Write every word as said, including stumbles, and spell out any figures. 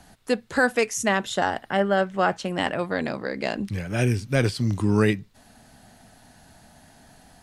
the perfect snapshot. I love watching that over and over again. Yeah, that is that is some great